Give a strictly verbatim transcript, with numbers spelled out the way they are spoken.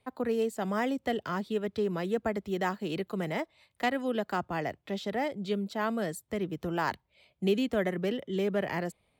பற்றாக்குறையை சமாளித்தல் ஆகியவற்றை மையப்படுத்தியதாக இருக்கும் என கருவூல காப்பாளர் ட்ரெஷரர் ஜிம் சாமர்ஸ் தெரிவித்துள்ளார். நிதி தொடர்பில் லேபர் அரசு